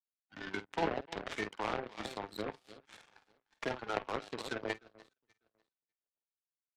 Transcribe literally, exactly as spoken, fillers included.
Le poète suédois du sans ordre, Bernard Ross, serait